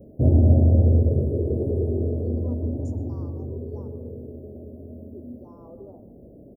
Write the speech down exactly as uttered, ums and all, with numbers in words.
วันนี้เป็นวันหยุดราชการนะรู้หรือยังหยุดยาวด้วย